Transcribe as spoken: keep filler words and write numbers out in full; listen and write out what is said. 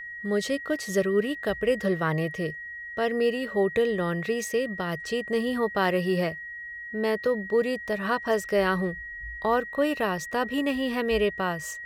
मुझे कुछ ज़रूरी कपड़े धुलवाने थे पर मेरी होटल लॉन्ड्री से बातचीत नहीं हो पा रही है। मैं तो बुरी तरह फँस गया हूँ और कोई रास्ता भी नहीं है मेरे पास।